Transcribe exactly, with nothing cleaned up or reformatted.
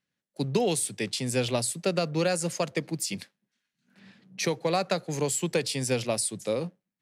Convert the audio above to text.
cu două sute cincizeci la sută, dar durează foarte puțin. Ciocolata cu vreo o sută cincizeci la sută,